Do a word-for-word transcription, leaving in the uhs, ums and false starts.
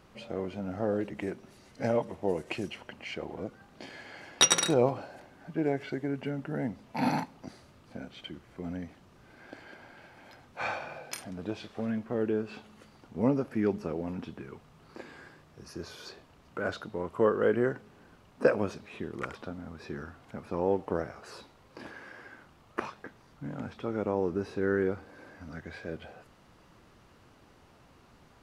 So I was in a hurry to get out before the kids can show up. So I did actually get a junk ring. That's too funny. And the disappointing part is, one of the fields I wanted to do is this basketball court right here. That wasn't here last time I was here. That was all grass. Fuck. Yeah, I still got all of this area, and like I said,